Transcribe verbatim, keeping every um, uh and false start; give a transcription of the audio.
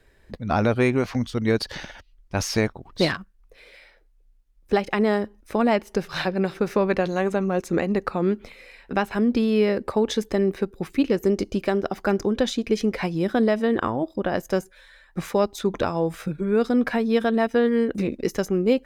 In aller Regel funktioniert das sehr gut. Ja. Vielleicht eine vorletzte Frage noch, bevor wir dann langsam mal zum Ende kommen. Was haben die Coaches denn für Profile? Sind die ganz auf ganz unterschiedlichen Karriereleveln auch? Oder ist das bevorzugt auf höheren Karriereleveln? Wie ist das ein Weg?